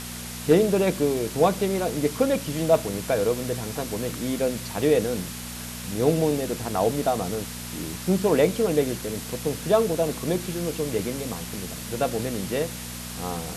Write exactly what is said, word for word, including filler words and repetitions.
개인들의 그 동학개미랑 이게 금액 기준이다 보니까 여러분들이 항상 보면 이런 자료에는 내용문에도 다 나옵니다만은 순서로 랭킹을 매길 때는 보통 수량보다는 금액 기준으로 좀 매기는 게 많습니다. 그러다 보면 이제 아,